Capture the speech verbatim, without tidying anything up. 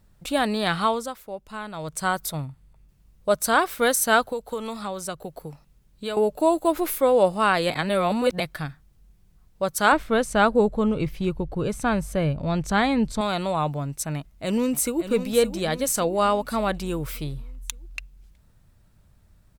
Aduane a Hausafoɔ paa na wɔtaa tɔn. Wɔtaa frɛ saa koko no Hausa koko. Yɛwɔ koko foforɔ wɔ hɔ a yɛne wɔn de ka. Wɔtaa frɛ saa koko no efie koko esiane sɛ wɔntaa ntɔn ɛno wɔ abɔntene. Ɛno nti wopɛ bi adi agye sɛ wo a woka wade wɔ fie.